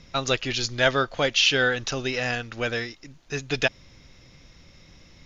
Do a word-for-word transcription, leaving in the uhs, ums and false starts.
Sounds like you're just never quite sure until the end whether the dad